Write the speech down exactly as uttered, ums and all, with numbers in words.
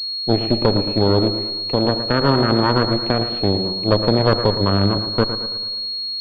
Uscita di fiori che le offreva una nuova vita al seno, lo teneva per mano, per